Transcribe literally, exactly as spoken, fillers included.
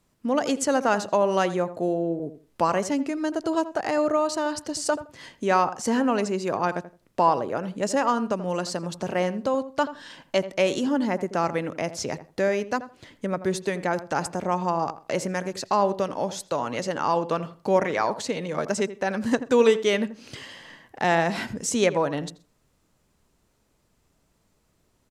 Mulla itsellä taisi olla joku parisenkymmentä tuhatta euroa säästössä, ja sehän oli siis jo aika paljon. Ja se antoi mulle semmoista rentoutta, että ei ihan heti tarvinnut etsiä töitä, ja mä pystyin käyttämään sitä rahaa esimerkiksi auton ostoon ja sen auton korjauksiin, joita sitten tulikin äh, sievoinen